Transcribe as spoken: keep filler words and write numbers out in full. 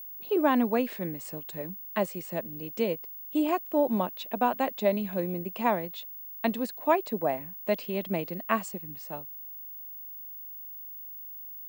He ran away from Mistletoe, as he certainly did. He had thought much about that journey home in the carriage, and was quite aware that he had made an ass of himself.